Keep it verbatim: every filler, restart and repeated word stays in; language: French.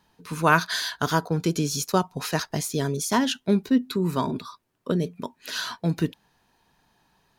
pouvoir raconter des histoires pour faire passer un message, on peut tout vendre, honnêtement. On peut